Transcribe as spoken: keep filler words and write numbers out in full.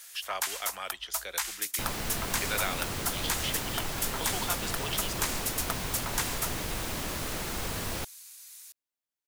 štábu armády České republiky generálem Jiřím Šedivým. Posloucháte společný